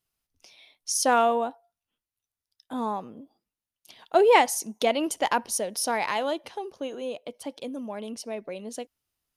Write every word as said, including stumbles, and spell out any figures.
So, um oh, yes, getting to the episode. Sorry, I, like, completely it's, like, in the morning, so my brain is, like